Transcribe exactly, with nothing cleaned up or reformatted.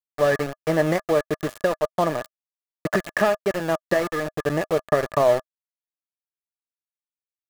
loading in a network which is self-autonomous, because you can't get enough data into the network protocol